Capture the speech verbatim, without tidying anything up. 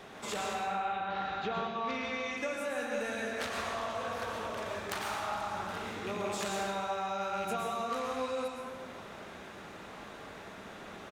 روشن